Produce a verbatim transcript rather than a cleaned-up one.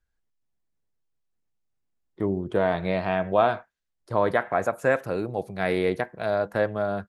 Chu choa, nghe ham quá. Thôi chắc phải sắp xếp thử một ngày chắc ờ, thêm ờ,